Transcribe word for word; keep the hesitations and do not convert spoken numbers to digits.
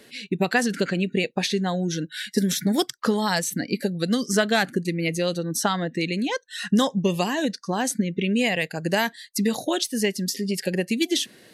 и показывают, как они при... пошли на ужин. Ты думаешь, ну вот классно, и как бы, ну, загадка для меня, делает он сам это или нет, но бывают классные примеры, когда тебе хочется за этим следить, когда ты видишь